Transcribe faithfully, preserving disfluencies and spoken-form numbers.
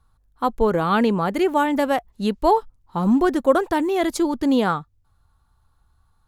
அப்போ ராணி மாதிரி வாழ்ந்தவ, இப்போ அம்பது குடம் தண்ணி இறைச்சு ஊத்துனியா?